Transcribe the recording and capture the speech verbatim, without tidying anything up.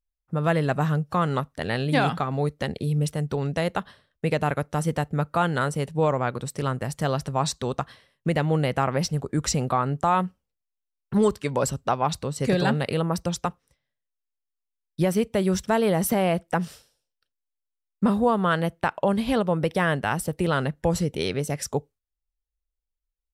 mä välillä vähän kannattelen liikaa Joo. muiden ihmisten tunteita, mikä tarkoittaa sitä, että mä kannan siitä vuorovaikutustilanteesta sellaista vastuuta, mitä mun ei tarvitsisi niinku yksin kantaa. Muutkin vois ottaa vastuun siitä Kyllä. tunneilmastosta. Ja sitten just välillä se, että mä huomaan, että on helpompi kääntää se tilanne positiiviseksi, kun